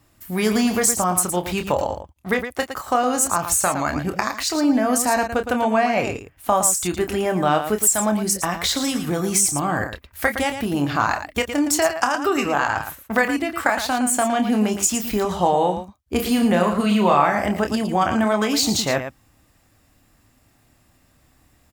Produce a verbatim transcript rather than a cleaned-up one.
Really responsible people rip the clothes off someone who actually knows how to put them away. Fall stupidly in love with someone who's actually really smart. Forget being hot. Get them to ugly laugh. Ready to crush on someone who makes you feel whole? If you know who you are and what you want in a relationship,